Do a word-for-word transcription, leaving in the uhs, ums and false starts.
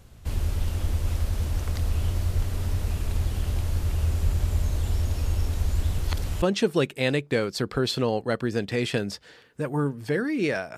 Bunch of like anecdotes or personal representations that were very uh,